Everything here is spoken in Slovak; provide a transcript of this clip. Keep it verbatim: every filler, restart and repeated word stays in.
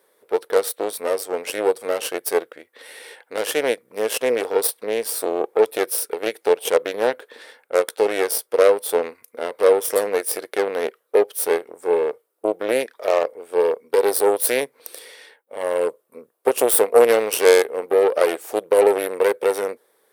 podcastu s názvom Život v našej cirkvi. Našimi dnešnými hostmi sú otec Viktor Čabiňák, ktorý je správcom pravoslavnej cirkevnej obce v Ubli a v Berezovci. Počul som o ňom, že bol aj futbalovým reprezentantom